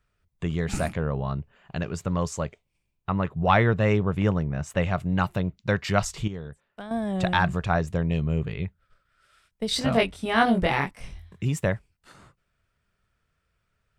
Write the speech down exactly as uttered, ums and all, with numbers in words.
the year Sekiro won, and it was the most like, I'm like, why are they revealing this? They have nothing. They're just here Fun. to advertise their new movie. They should have so, had Keanu back. He's there.